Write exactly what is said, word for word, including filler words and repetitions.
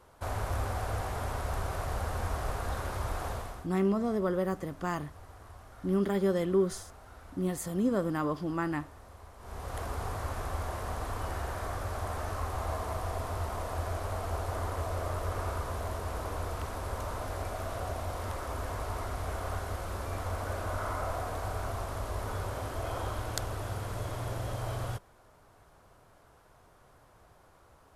No hay modo de volver a trepar, ni un rayo de luz, ni el sonido de una voz humana.